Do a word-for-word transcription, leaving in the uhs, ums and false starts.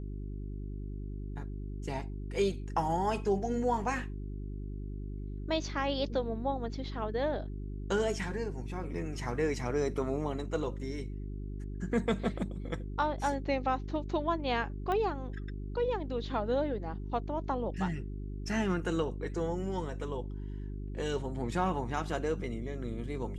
แบบแจ็คไออ๋อไอตัวม่วงม่วงป่ะไม่ใช่ไอตัวม่วงๆมันชื่อชาวเดอร์เออไอชาวเดอร์ผมชอบอีกเรื่องชาวเดอร์ชาวเดอร์ตัวม่วงม่วงนั้นตลกดี เอาเอาจริงๆปะทุกทุกวันเนี้ยก็ยังก็ยังดูชาวเดอร์อยู่นะเพราะตัวตลกใช่อ่ะใช่มันตลกไอตัวม่วงๆอ่ะตลกเออผมผมชอบผมชอบชาวเดอร์เป็นอีกเรื่องหนึ่งที่ผม